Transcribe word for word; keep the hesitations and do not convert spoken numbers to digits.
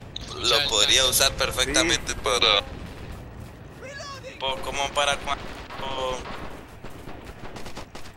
Lo ya, podría ya, usar perfectamente sí. para... Por, como para cuando...